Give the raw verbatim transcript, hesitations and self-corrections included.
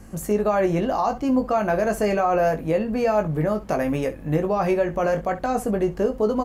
சீர்காழியில் அதிமுக நகர செயலாளர் எல் வி ஆர் வினோத் தலைமையில் நிர்வாகிகள் பலர் பட்டாசு வெடித்து பொதுமக்கள்